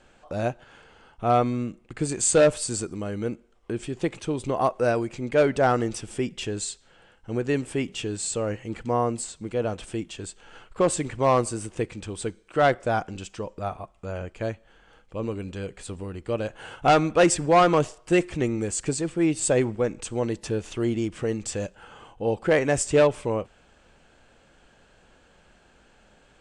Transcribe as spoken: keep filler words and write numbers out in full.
there um, because it's surfaces at the moment. If your thicker tool's not up there, we can go down into features, and within features, sorry, in commands, we go down to features. Of course, in commands there's the thicken tool, so drag that and just drop that up there, okay? But I'm not going to do it because I've already got it. Um, basically, why am I thickening this? Because if we say went to wanted to three D print it or create an S T L for it,